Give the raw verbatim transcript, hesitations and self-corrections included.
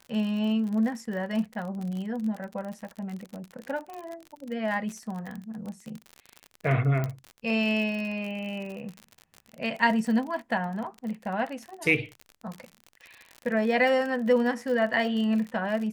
en una ciudad en Estados Unidos, no recuerdo exactamente cuál fue, creo que era de Arizona, algo así. Ajá. Eh, eh, Arizona es un estado, ¿no? ¿El estado de Arizona? Sí. Ok. Pero ella era de una, de una ciudad ahí en el estado de